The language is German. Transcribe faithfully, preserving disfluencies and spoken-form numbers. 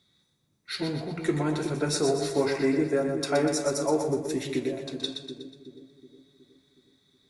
Schon gut gemeinte Verbesserungsvorschläge werden teils als aufmüpfig gewertet.